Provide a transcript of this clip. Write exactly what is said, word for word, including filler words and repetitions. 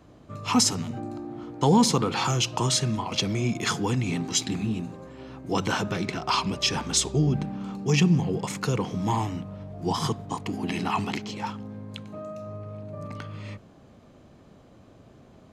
حسناً، تواصل الحاج قاسم مع جميع إخوانه المسلمين، وذهب إلى أحمد شاه مسعود وجمعوا أفكارهم معاً وخططوا للعملية.